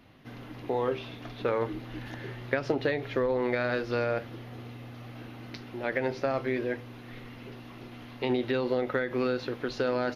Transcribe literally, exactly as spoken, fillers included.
force. So got some tanks rolling, guys. Uh, not gonna stop either. Any deals on Craigslist or for sale